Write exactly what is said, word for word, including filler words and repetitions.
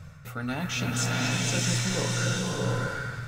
different actions, such as yoga.